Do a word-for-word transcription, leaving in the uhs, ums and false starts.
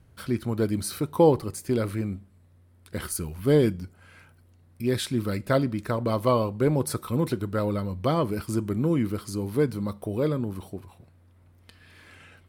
איך להתמודד עם ספקות, רציתי להבין איך זה עובד. יש לי והייתה לי בעיקר בעבר הרבה מאוד סקרנות לגבי העולם הבא, ואיך זה בנוי, ואיך זה עובד, ומה קורה לנו וכו' וכו'.